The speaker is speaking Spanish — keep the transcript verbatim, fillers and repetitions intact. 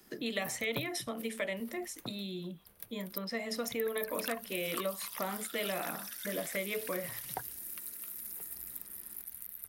y la serie son diferentes y, y entonces eso ha sido una cosa que los fans de la, de la serie pues